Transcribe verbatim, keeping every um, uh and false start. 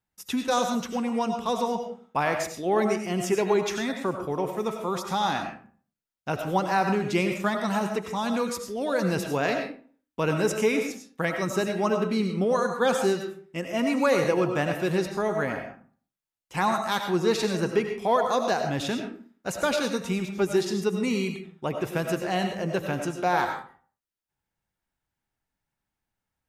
two thousand twenty-one puzzle by exploring the N C double A transfer portal for the first time. That's one avenue James Franklin has declined to explore in this way, but in this case, Franklin said he wanted to be more aggressive in any way that would benefit his program. Talent acquisition is a big part of that mission, especially at the team's positions of need like defensive end and defensive back.